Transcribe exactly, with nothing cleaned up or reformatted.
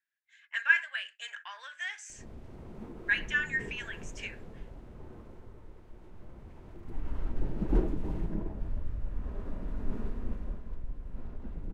And by the way, in all of this, write down your feelings too.